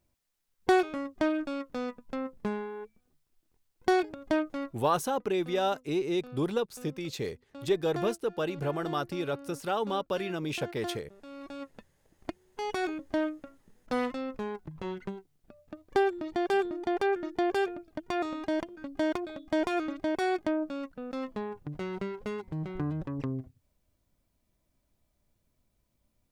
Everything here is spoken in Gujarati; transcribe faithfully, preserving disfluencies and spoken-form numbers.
વાસા પ્રેવિયા એ એક દુર્લભ સ્થિતિ છે જે ગર્ભસ્થ પરિભ્રમણમાંથી રક્તસ્રાવમાં પરિણમી શકે છે.